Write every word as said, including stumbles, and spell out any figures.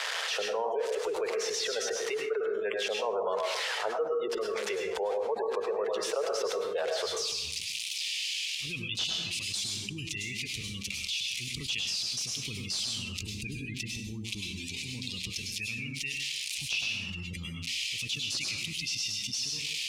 diciannove e poi qualche sessione a settembre duemiladiciannove, ma andando dietro nel tempo, il modo in cui abbiamo registrato è stato diverso. Avevo deciso di fare solo due take per ogni traccia e il processo è stato quello di suonare per un periodo di tempo molto lungo in modo da poter veramente cucinare i brani e facendo sì che tutti si sentissero